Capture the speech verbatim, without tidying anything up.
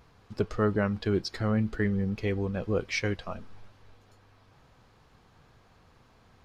the program to its co-owned premium cable network Showtime.